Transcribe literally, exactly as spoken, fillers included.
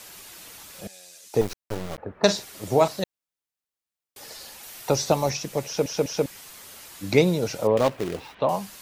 tej wspólnoty. Też własnej tożsamości potrzebny. Geniusz Europy jest to,